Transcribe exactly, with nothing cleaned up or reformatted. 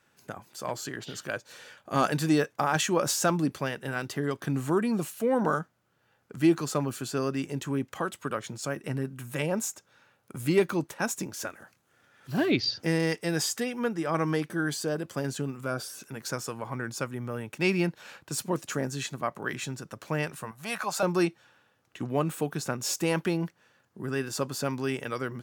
No, it's all seriousness, guys. Uh, into the Oshawa Assembly Plant in Ontario, converting the former vehicle assembly facility into a parts production site and advanced vehicle testing center. Nice. In, in a statement, the automaker said it plans to invest in excess of one hundred seventy million Canadian to support the transition of operations at the plant from vehicle assembly to one focused on stamping, related subassembly, and other